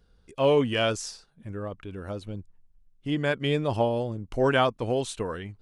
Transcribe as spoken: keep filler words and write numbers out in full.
Oh, yes, interrupted her husband. He met me in the hall and poured out the whole story.